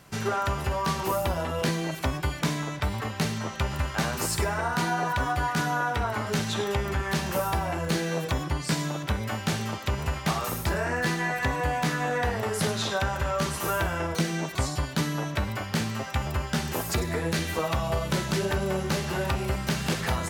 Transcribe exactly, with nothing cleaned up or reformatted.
ground one world and sky the dreaming violets on days when shadows melt, ticket for the blue, the green, because